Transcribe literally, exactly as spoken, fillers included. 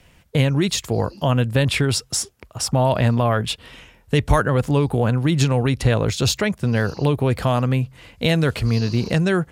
and reached for on adventures small and large. They partner with local and regional retailers to strengthen their local economy and their community, and they're